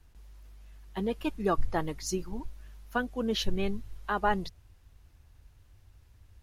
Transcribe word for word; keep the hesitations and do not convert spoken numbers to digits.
En aquest lloc tan exigu fan coneixement abans